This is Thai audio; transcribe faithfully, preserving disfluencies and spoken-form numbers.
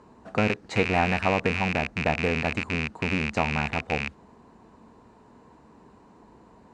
ก็เช็คแล้วนะครับว่าเป็นห้องแบบแบบเดิมตามที่คุณคุณผู้หญิงจองมาครับผม